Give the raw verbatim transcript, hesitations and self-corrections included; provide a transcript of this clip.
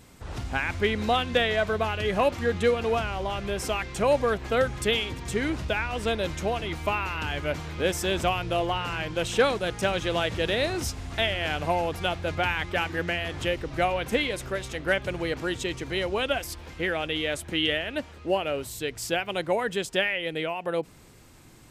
Happy Monday, everybody. Hope you're doing well on this October thirteenth, two thousand twenty-five. This is On the Line, the show that tells you like it is and holds nothing back. I'm your man, Jacob Goins. He is Christian Griffin. We appreciate you being with us here on E S P N one oh six point seven. A gorgeous day in the Auburn Open.